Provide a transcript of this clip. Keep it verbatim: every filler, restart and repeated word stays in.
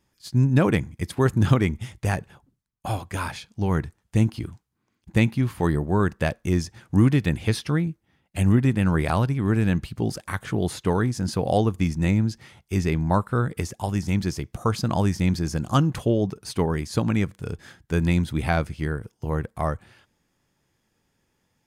It's noting, it's worth noting that, oh gosh, Lord, thank you. Thank you for your word that is rooted in history and rooted in reality, rooted in people's actual stories. And so all of these names is a marker, is all these names is a person, all these names is an untold story. So many of the, the names we have here, Lord, are